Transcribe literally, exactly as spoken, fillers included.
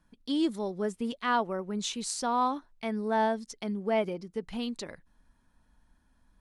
Evil was the hour when she saw and loved and wedded the painter.